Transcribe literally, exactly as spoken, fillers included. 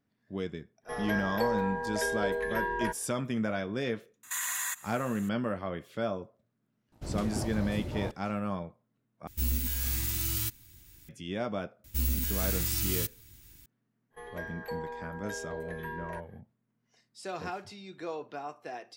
with it, you know, and just like, but it's something that I lived. I don't remember how it felt, so I'm just gonna make it, I don't know, idea, but until I don't see it like in, in the canvas, I won't know. So how do you go about that?